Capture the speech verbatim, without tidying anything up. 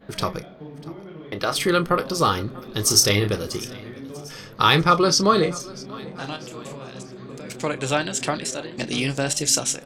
Topic: Industrial and Product Design and Sustainability. I'm Pablo Samoiles. And I'm George Wyatt. We're both product designers currently studying at the University of Sussex.